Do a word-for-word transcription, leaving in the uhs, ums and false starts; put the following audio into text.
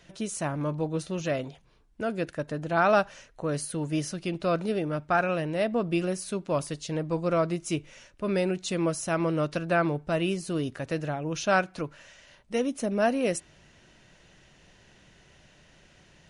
i samo bogosluženje. Mnoge od katedrala, koje su u visokim tornjevima parale nebo, bile su posvećene Bogorodici. Pomenut ćemo samo Notre Dame u Parizu i katedralu u Šartru. Devica Marija je